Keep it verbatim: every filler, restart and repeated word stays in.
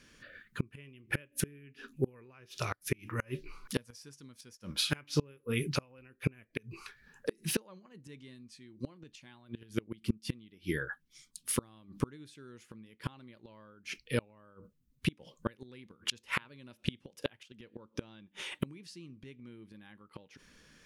companion pet food or livestock feed, right? It's a system of systems. Absolutely. It's all interconnected. Phil, I want to dig into one of the challenges that we continue to hear from producers, from the economy at large, are people, right? Labor, just having enough people to actually get work done. And we've seen big moves in agriculture.